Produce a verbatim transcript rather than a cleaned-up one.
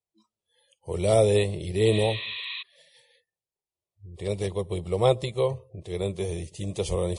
Olade, Irene, integrantes del cuerpo diplomático, integrantes de distintas organizaciones